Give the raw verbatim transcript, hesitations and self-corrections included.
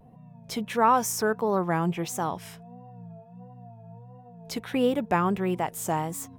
To draw a circle around yourself. To create a boundary that says,